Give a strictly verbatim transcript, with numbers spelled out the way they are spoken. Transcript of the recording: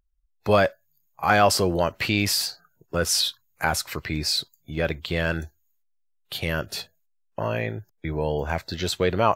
but I also want peace. Let's ask for peace yet again. Can't. Fine. We will have to just wait him out.